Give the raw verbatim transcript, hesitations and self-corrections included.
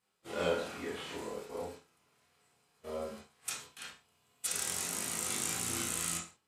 Uh, yes, all right, well. Um,